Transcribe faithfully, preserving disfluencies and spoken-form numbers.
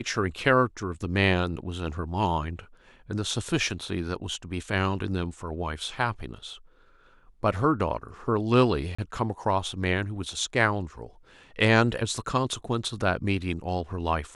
nature and character of the man that was in her mind, and the sufficiency that was to be found in them for a wife's happiness. But her daughter, her Lily, had come across a man who was a scoundrel, and as the consequence of that meeting, all her life